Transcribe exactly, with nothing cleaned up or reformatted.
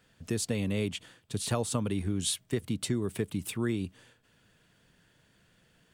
This day and age, to tell somebody who's fifty-two or fifty-three